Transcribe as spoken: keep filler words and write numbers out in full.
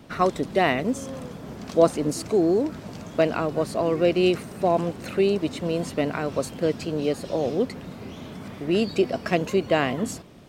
How to dance was in school when I was already Form three, which means when I was thirteen years old. We did a country dance.